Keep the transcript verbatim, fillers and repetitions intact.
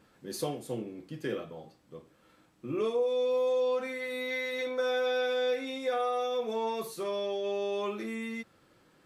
mais sans, sans quitter la bande. Donc, Lori me ia wo soli